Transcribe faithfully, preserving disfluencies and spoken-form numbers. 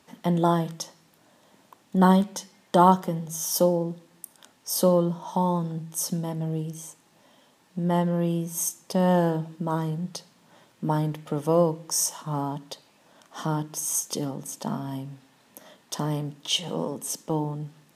and light. Night darkens soul, soul haunts memories. Memories stir mind, mind provokes heart, heart stills time, time chills bone.